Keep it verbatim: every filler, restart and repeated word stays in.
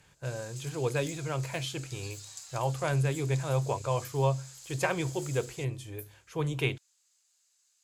嗯，就是我在 YouTube 上看视频，然后突然在右边看到有广告说，就加密货币的骗局，说你给